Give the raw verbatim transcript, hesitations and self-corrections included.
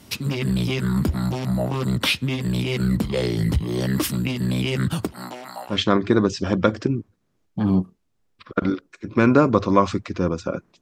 Neben jedem neben jedem Plane neben jedem عشان اعمل كده بس بحب اكتب. مم. الكتمان ده بطلعه في الكتابة ساعات.